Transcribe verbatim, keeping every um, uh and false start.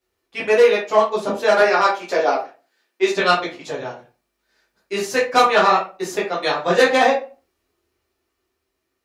कि मेरे इलेक्ट्रॉन को सबसे ज्यादा यहां खींचा जा रहा है, इस जगह पे खींचा जा रहा है, इससे कम यहां, इससे कम यहां। वजह क्या है?